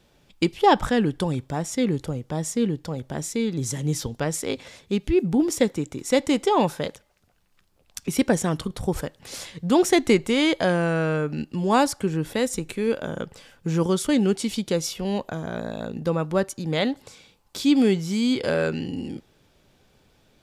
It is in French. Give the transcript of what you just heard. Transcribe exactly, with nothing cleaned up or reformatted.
Et puis après, le temps est passé, le temps est passé, le temps est passé, les années sont passées. Et puis, boum, cet été. Cet été, en fait, il s'est passé un truc trop fun. Donc cet été, euh, moi, ce que je fais, c'est que euh, je reçois une notification euh, dans ma boîte email qui me dit euh,